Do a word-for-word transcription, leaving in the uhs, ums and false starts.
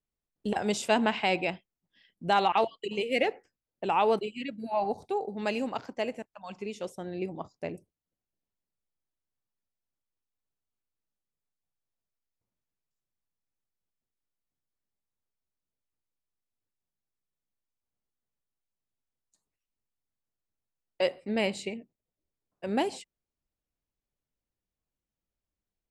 لا مش فاهمة حاجة. ده العوض اللي هرب؟ العوض هرب هو واخته وهما ليهم اخ تالت؟ انت ما قلتليش اصلا ان ليهم اخ تالت. أه، ماشي. ماشي.